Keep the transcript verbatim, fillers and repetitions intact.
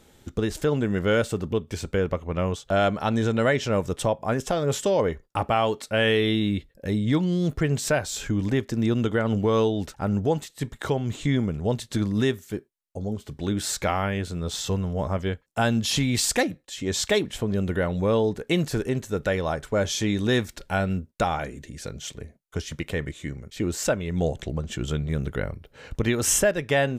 but it's filmed in reverse, so the blood disappears back up her nose. Um, and there's a narration over the top, and it's telling a story about a a young princess who lived in the underground world and wanted to become human, wanted to live amongst the blue skies and the sun and what have you. And she escaped. She escaped from the underground world into into the daylight, where she lived and died, essentially, because she became a human. She was semi-immortal when she was in the underground. But it was said again